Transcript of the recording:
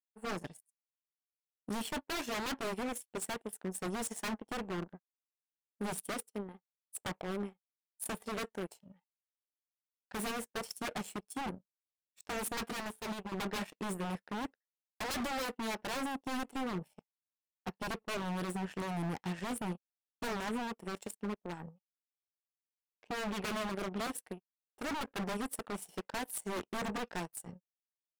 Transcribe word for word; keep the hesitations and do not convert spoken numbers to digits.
возрасте. Еще позже она появилась в Писательском союзе Санкт-Петербурга. Естественная, спокойная, сосредоточенная. Казалось почти ощутимым, что, несмотря на солидный багаж изданных книг, она думает не о празднике или триумфе, а переполнена размышлениями о жизни и новыми творческими планами. Книги Галины Врублевской трудно поддаются классификации и рубрикациям.